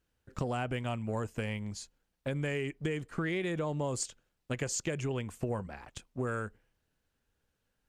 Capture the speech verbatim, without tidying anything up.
collabing on more things, and they they've created almost like a scheduling format where